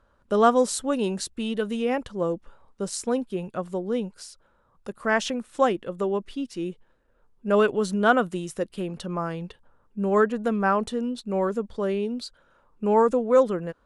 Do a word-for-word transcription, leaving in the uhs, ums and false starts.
The level swinging speed of the antelope, the slinking of the lynx, the crashing flight of the wapiti. No, it was none of these that came to mind, nor did the mountains, nor the plains, nor the wilderness,